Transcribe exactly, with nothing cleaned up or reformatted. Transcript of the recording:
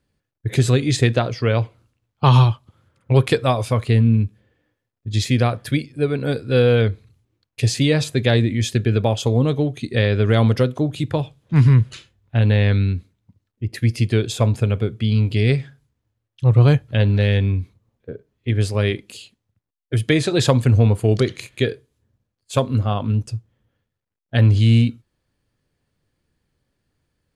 Because like you said, that's rare. Uh-huh. Look at that fucking... Did you see that tweet that went out? The Casillas, the guy that used to be the Barcelona goalkeeper, uh, the Real Madrid goalkeeper. Mm-hmm. And um, he tweeted out something about being gay. Oh, really? And then he was like... It was basically something homophobic. Get Something happened. And he...